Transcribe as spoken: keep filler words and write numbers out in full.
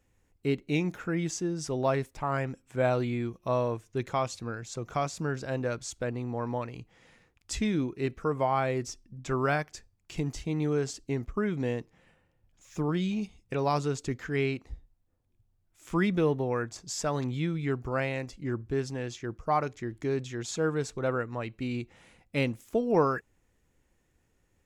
it increases the lifetime value of the customer. So customers end up spending more money. Two, it provides direct, continuous improvement. Three, it allows us to create free billboards selling you, your brand, your business, your product, your goods, your service, whatever it might be. And four,